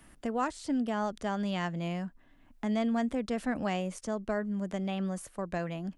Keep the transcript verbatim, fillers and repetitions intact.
They watched him gallop down the avenue, and then went their different ways, still burdened with a nameless foreboding.